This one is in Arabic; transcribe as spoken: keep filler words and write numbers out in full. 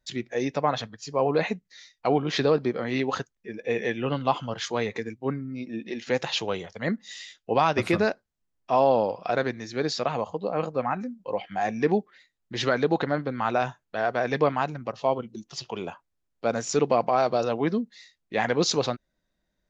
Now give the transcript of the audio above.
بيبقى ايه طبعا عشان بتسيبه اول واحد. اول وش دوت بيبقى ايه واخد ال- ال- اللون الاحمر شويه كده، البني ال- الفاتح شويه، تمام. وبعد افهم. كده اه انا بالنسبه لي الصراحه باخده باخده يا معلم واروح مقلبه. مش بقلبه كمان بالمعلقه، بقى بقلبه يا معلم برفعه بال- بالطاسه كلها، بنزله بقى, بقى بزوده. يعني بص،